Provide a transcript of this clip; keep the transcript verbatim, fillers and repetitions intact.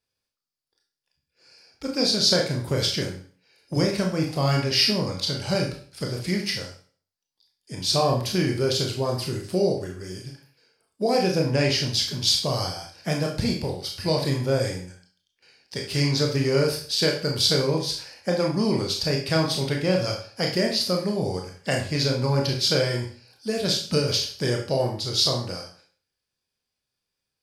But there's a second question. Where can we find assurance and hope for the future? In Psalm two, verses one through four, we read, "Why do the nations conspire, and the peoples plot in vain? The kings of the earth set themselves, and the rulers take counsel together against the Lord and his anointed, saying, Let us burst their bonds asunder."